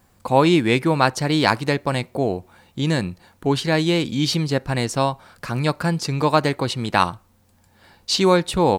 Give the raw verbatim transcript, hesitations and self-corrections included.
거의 외교 마찰이 야기될 뻔했고 이는 보시라이의 이심 재판에서 강력한 증거가 될 것입니다. 시월 초